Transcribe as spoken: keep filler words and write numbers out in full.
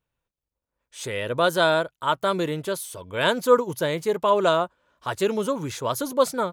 Share बाजार आतांमेरेनच्या सगळ्यांत चड उंचायेचेर पावला हाचेर म्हजो विश्वासच बसना!